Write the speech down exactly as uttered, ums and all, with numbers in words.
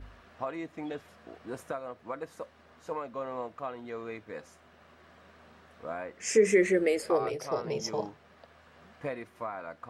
How do you think this this gonna? What if so, someone going around calling you a rapist, right? 是是是，没错没错没错。Pedophile,